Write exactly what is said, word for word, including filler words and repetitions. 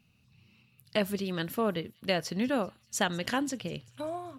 er fordi man får det der til nytår sammen med kransekage. Oh.